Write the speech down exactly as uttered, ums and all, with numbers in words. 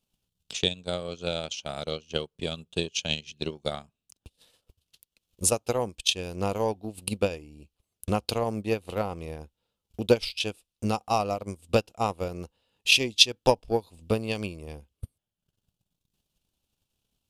Księga Ozeasza, rozdział piąty, część druga. Zatrąbcie na rogu w Gibei, na trąbie w Ramie, uderzcie na alarm w Bet-Awen, siejcie popłoch w Benjaminie.